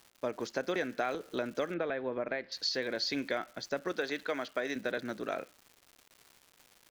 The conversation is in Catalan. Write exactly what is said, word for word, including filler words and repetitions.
Pel costat oriental, l'entorn de l'aiguabarreig Segre-Cinca està protegit com a espai d'interès natural.